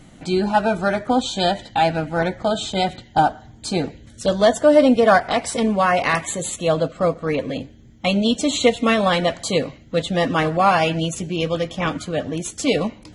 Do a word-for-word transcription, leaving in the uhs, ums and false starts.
do have a vertical shift. I have a vertical shift up two. So let's go ahead and get our X and Y axis scaled appropriately. I need to shift my line up two, which meant my Y needs to be able to count to at least two.